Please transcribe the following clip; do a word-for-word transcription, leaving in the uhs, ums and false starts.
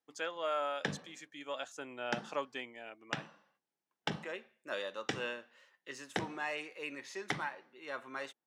Momenteel uh, is PvP wel echt een uh, groot ding uh, bij mij. Oké, okay. Nou ja, dat uh, is het voor mij enigszins. Maar ja, voor mij is